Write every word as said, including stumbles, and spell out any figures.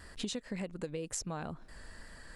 She shook her head with a vague smile.